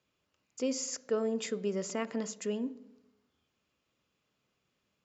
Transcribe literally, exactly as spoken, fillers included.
This going to be the second string?